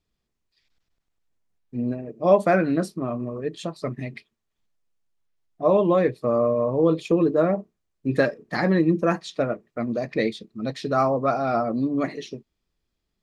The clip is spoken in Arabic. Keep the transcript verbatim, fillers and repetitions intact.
إن اه فعلا الناس ما ما بقتش احسن حاجه. اه والله، فهو الشغل ده انت تعامل ان انت رايح تشتغل، فاهم؟ ده اكل عيشك، مالكش دعوه بقى مين وحش.